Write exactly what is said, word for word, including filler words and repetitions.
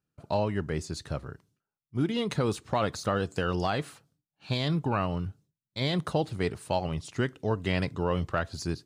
all your bases covered. Moody and Co.'s products started their life hand-grown and cultivated following strict organic growing practices